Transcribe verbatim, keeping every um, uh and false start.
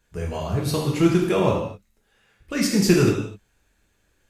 their lives on the truth of God. Please consider the